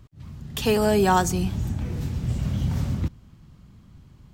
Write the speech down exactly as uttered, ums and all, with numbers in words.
Kayla Yazzie.